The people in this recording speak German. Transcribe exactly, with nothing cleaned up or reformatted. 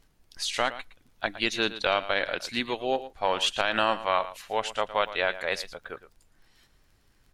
Struck agierte dabei als Libero, Paul Steiner war Vorstopper der Geißböcke.